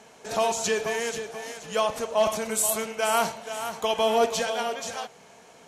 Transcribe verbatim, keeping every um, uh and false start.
Tas gedir, yatıb atın üstündə, qabağa gələn